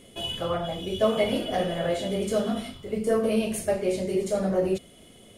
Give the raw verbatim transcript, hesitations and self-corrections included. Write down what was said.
government without any റിമനറേഷൻ തിരിച്ചു വന്നു, without any expectation തിരിച്ചു വന്ന പ്രതീക്ഷ